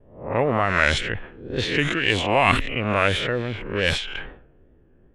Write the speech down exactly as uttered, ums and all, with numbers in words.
Oh, my master, the secret is locked in my servant's wrist.